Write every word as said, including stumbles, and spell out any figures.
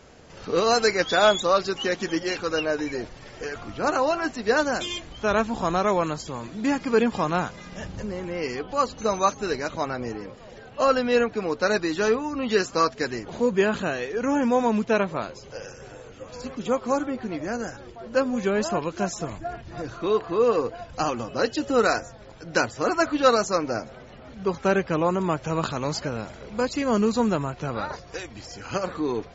خب دیگه چند سال شد که دیگه خدا ندیدیم. کجا روان هستی بیادر؟ طرف خانه روان هستم. بیا که بریم خانه. نه نه باز کدام وقت دیگه خانه میریم. حالا میرم که موتر به جای اونجا استاد کردیم. خب بیا خی راه ما مو طرف است. راستی کجا کار میکنی بیادر؟ در موجای سابق هستم. خوب خوب. اولادای چطور است؟ درس ها را در کجا رساندن؟ دختر کلان مکتب خلاص کرده. بچه هنوز هم در مکتب است. بسیار خوب.